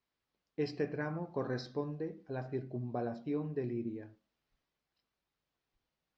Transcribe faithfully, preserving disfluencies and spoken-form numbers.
Este tramo corresponde a la Circunvalación de Liria.